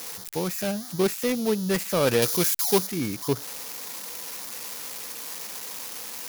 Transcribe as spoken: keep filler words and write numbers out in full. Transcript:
Poxa, gostei muito da história, curti, curti.